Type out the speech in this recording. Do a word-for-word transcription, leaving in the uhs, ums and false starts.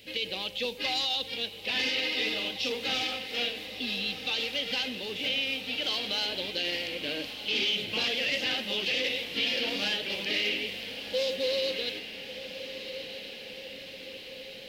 T'es dans le coffre, t'es dans le coffre. Il faille les ânes manger, dit que dans ma dondelle. Il faille les ânes manger, dit que dans ma dondelle. Au bout de